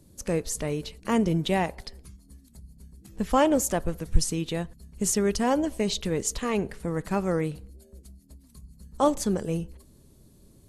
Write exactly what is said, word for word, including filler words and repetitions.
scope stage and inject. The final step of the procedure is to return the fish to its tank for recovery. Ultimately,